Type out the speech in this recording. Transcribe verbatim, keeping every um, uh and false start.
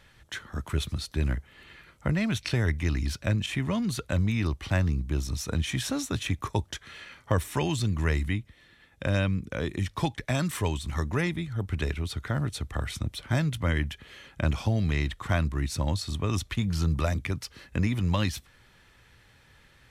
her Christmas dinner. Her name is Claire Gillies, and she runs a meal planning business, and she says that she cooked her frozen gravy, um, uh, cooked and frozen her gravy, her potatoes, her carrots, her parsnips, hand-made and homemade cranberry sauce, as well as pigs in blankets and even mice.